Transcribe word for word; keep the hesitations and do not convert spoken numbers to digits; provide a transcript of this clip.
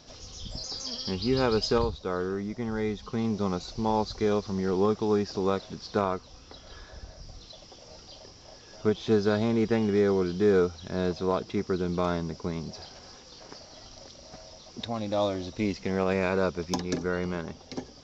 If you have a self-starter, you can raise queens on a small scale from your locally selected stock, which is a handy thing to be able to do, and it's a lot cheaper than buying the queens. twenty dollars a piece can really add up if you need very many.